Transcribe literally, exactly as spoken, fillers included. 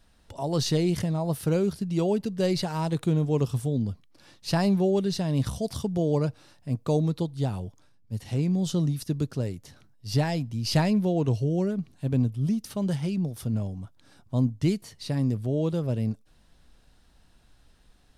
op alle zegen en alle vreugde die ooit op deze aarde kunnen worden gevonden. Zijn woorden zijn in God geboren en komen tot jou, met hemelse liefde bekleed. Zij die zijn woorden horen, hebben het lied van de hemel vernomen. Want dit zijn de woorden waarin